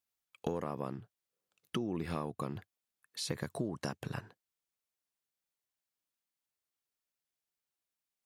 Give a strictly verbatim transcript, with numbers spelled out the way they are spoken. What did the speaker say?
oravan, tuulihaukan sekä kuutäplän.